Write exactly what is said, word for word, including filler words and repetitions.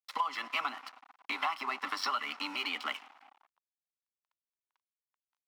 Explosion imminent. Evacuate the facility immediately.